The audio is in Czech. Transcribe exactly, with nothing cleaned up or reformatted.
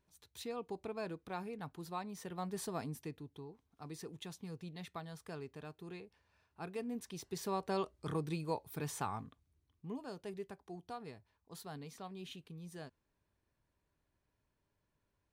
přijel poprvé do Prahy na pozvání Cervantesova institutu, aby se účastnil týdne španělské literatury, argentinský spisovatel Rodrigo Fresán. Mluvil tehdy tak poutavě o své nejslavnější knize